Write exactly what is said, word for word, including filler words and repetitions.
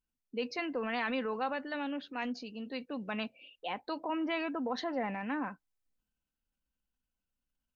দেখছেন তো, মানে আমি রোগা পাতলা মানুষ মানছি, কিন্তু একটু মানে এত কম জায়গায় তো বসা যায় না না।